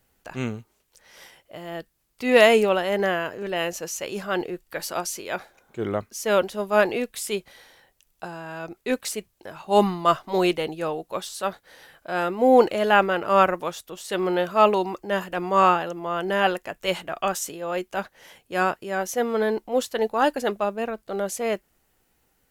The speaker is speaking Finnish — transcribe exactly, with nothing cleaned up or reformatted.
Mm. Työ ei ole enää yleensä se ihan ykkösasia. Kyllä. Se on, se on vain yksi, äh, yksi homma muiden joukossa. Äh, muun elämän arvostus, semmoinen halu nähdä maailmaa, nälkä, tehdä asioita. Ja, ja semmoinen musta niin kuin aikaisempaan verrattuna se, että